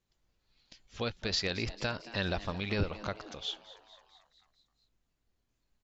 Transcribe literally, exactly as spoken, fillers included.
Fue especialista en la familia de los cactos.